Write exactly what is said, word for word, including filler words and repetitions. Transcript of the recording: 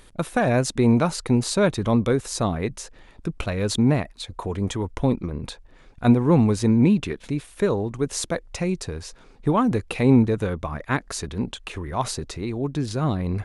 Affairs being thus concerted on both sides, the players met according to appointment, and the room was immediately filled with spectators, who either came thither by accident, curiosity, or design.